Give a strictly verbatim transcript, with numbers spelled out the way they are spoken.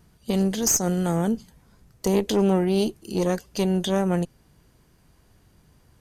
என்று சொன்னான். தேற்றுமொழி இறக்கின்ற மணி.